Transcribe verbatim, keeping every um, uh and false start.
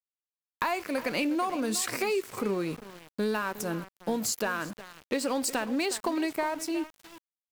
eigenlijk een enorme scheefgroei laten ontstaan. Dus er ontstaat miscommunicatie.